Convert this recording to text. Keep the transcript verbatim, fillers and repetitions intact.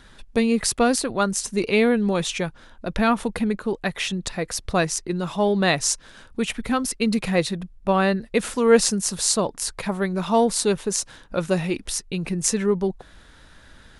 Being exposed at once to the air and moisture, a powerful chemical action takes place in the whole mass, which becomes indicated by an efflorescence of salts covering the whole surface of the heaps in considerable